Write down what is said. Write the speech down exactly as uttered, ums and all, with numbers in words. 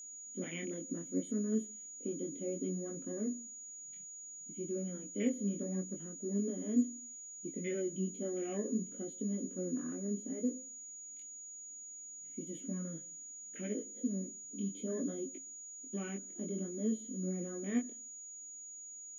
bland like my first one was, paint the entire thing one color. If you're doing it like this and you don't want to put hot glue in the end, you can really detail it out and custom it and put an otter inside it. If you just want to cut it and detail it like black I did on this and red on that,